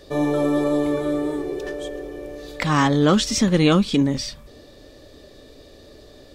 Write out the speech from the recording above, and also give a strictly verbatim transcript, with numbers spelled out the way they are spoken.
Καλώς τις αγριόχινες.